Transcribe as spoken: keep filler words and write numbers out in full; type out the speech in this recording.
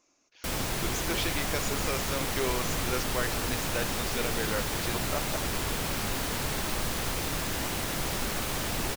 Por isso que eu cheguei com a sensação que o transporte da minha cidade funciona melhor, porque tira o trabalho.